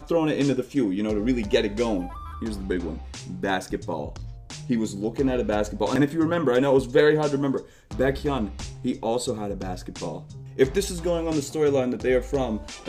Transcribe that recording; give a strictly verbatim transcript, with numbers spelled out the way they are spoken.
throwing it into the fuel, you know, to really get it going. Here's the big one, basketball. He was looking at a basketball. And if you remember, I know it was very hard to remember, Baekhyun, he also had a basketball. If this is going on the storyline that they are from